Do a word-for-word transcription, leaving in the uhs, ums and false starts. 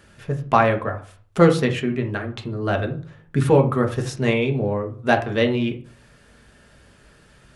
Griffith biograph, first issued in nineteen eleven, before Griffith's name or that of any